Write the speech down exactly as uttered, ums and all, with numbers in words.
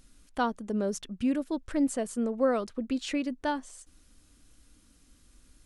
thought that the most beautiful princess in the world would be treated thus.